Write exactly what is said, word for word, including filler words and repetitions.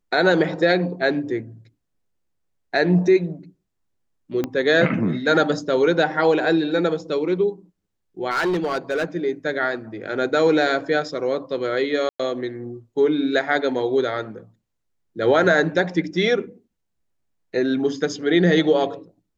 انا محتاج انتج انتج منتجات اللي انا بستوردها، احاول اقلل اللي انا بستورده واعلي معدلات الانتاج عندي. انا دولة فيها ثروات طبيعية من كل حاجة موجودة عندك. لو انا انتجت كتير المستثمرين هيجوا اكتر،